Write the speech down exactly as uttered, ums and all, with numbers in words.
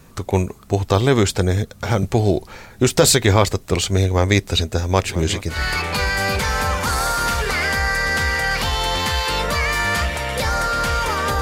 kun puhutaan levystä, niin hän puhuu just tässäkin haastattelussa, mihin mä viittasin tähän Much Musicin.